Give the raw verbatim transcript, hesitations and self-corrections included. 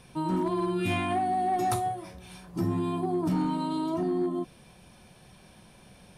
Ooh, yeah. Ooh.